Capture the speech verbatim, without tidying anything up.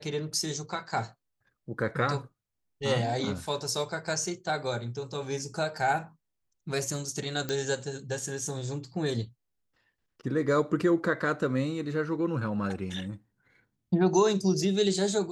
querendo que seja o Kaká. O Kaká? Então, é, aí Ah, falta só o Kaká aceitar agora. Então talvez o Kaká vai ser um dos treinadores da, da seleção junto com ele. que legal, porque o Kaká também, ele já jogou no Real Madrid, né? Jogou, inclusive, ele já jogou